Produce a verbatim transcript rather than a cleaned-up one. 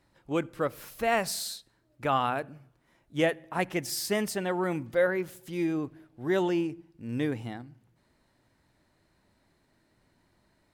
would profess God, yet I could sense in the room very few really knew Him.